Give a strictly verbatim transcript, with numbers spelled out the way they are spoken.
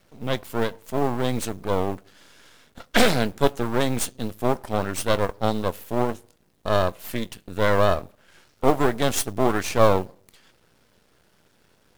make for it four rings of gold, and put the rings in the four corners that are on the four uh, feet thereof. Over against the border shall